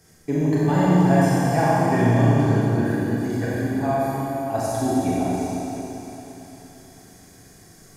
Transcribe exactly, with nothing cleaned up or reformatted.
Im Gemeindekreis Herford-del-Monte befindet sich der Flughafen Asturias.